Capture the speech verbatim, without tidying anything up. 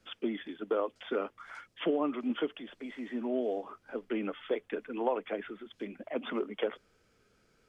species. About uh, four hundred fifty species in all have been affected. In a lot of cases, it's been absolutely catastrophic.